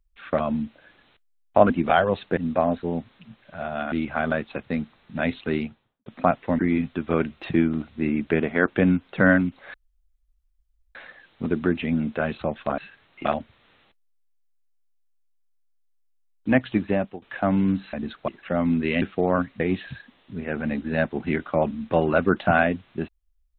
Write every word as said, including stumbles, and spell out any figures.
from Polyviral space in Basel. Uh, he highlights, I think, nicely the platform devoted to the beta hairpin turn with a bridging disulfide. Well, next example comes from the N four base. We have an example here called bulevirtide. This